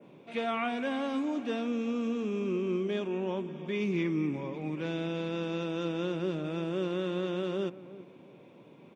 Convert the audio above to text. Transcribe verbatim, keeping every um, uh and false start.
على هدى من ربهم وأولئك